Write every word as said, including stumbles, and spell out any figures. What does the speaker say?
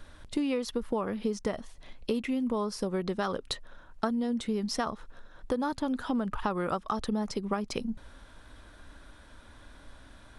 Two years before his death, Adrian Borlsover developed, unknown to himself, the not uncommon power of automatic writing.